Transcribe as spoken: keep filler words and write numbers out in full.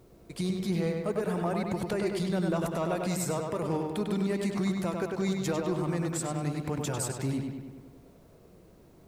यकीन की है। अगर हमारी पुख्ता यकीन अल्लाह ताला की ज़ात पर हो तो दुनिया की कोई ताकत, कोई जादू हमें नुकसान नहीं पहुंचा सकती।